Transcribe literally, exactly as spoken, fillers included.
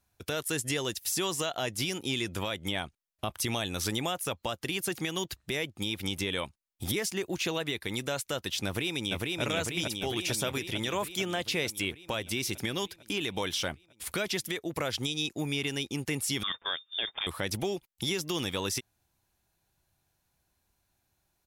Пытаться сделать все за один или два дня. Оптимально заниматься по тридцать минут пять дней в неделю. Если у человека недостаточно времени, времени разбить времени, получасовые времени, тренировки времени, на части времени, по десять минут или больше. В качестве упражнений умеренной интенсивности ходьбу, езду на велосипеде.